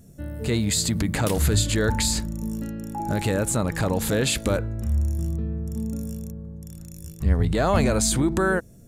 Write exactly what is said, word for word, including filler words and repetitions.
Okay, you stupid cuttlefish jerks. Okay, that's not a cuttlefish, but... There we go, I got a swooper.